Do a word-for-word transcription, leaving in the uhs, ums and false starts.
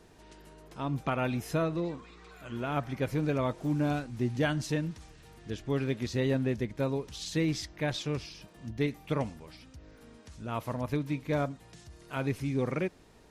han paralizado la aplicación de la vacuna de Janssen después de que se hayan detectado seis casos de trombos. La farmacéutica ha decidido re